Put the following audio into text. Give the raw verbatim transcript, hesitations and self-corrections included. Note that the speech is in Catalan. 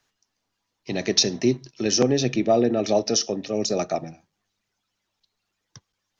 En aquest sentit, les zones equivalen als altres controls de la càmera.